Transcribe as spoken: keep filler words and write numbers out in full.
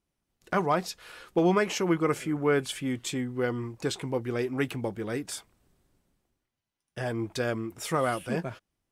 Oh, right. Well, we'll make sure we've got a few words for you to um, discombobulate and recombobulate and um, throw out there.